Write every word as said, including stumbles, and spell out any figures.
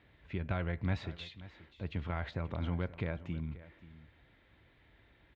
via direct message, dat je een vraag stelt aan zo'n webcare team.